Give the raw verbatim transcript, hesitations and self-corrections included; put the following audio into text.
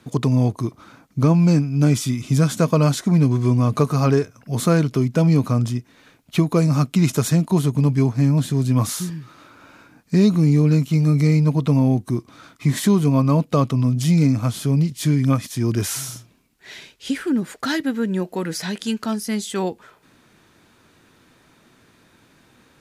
ことが多く、顔面ないし膝下から足首の部分が赤く腫れ、押さえると痛みを感じ、境界がはっきりした鮮紅色の病変を生じます。うん、A 群溶連菌が原因のことが多く、皮膚症状が治った後の腎炎発症に注意が必要です。皮膚の深い部分に起こる細菌感染症、